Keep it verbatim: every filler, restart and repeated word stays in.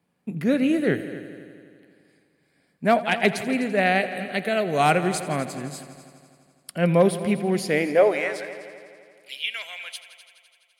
good either. Now, I, I tweeted that, and I got a lot of responses, and most people were saying, no, he isn't. And you know how much